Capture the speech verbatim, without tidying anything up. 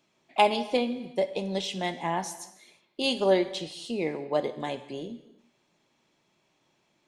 Anything? The Englishman asked, eager to hear what it might be.